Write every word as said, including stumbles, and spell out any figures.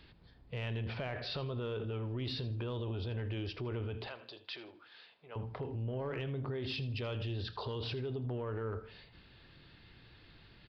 And in fact, some of the, the recent bill that was introduced would have attempted to, you know, put more immigration judges closer to the border